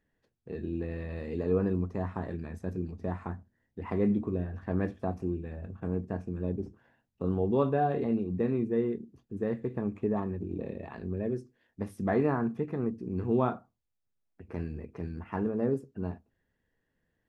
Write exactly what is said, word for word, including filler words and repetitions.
ال- الالوان المتاحه، المقاسات المتاحه، الحاجات دي كلها، الخامات بتاعت ال- الخامات بتاعت الملابس. فالموضوع ده يعني اداني زي زي فكره كده عن ال- عن الملابس. بس بعيدا عن فكره ان هو كان كان محل ملابس، انا